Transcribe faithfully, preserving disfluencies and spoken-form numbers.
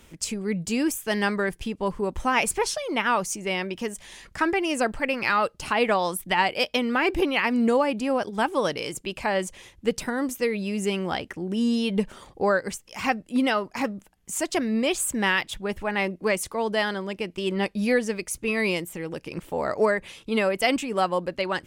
to reduce the number of people who apply, especially now, Suzanne, because companies are putting out titles that, in my opinion, I have no idea what level it is, because the terms they're using, like lead or have, you know, have such a mismatch with when I, when I scroll down and look at the years of experience they're looking for, or, you know, it's entry level, but they want